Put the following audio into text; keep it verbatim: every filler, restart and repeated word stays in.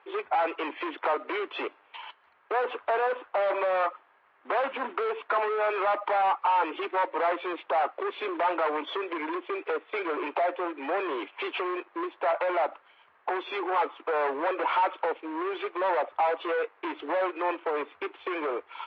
and in physical beauty. There's arrest um, uh, Belgium-based Cameroonian rapper and hip-hop rising star Kosi Mbanga will soon be releasing a single entitled Money, featuring Mister Elap. Kosi, who has uh, won the hearts of music lovers out here, is well known for his hit single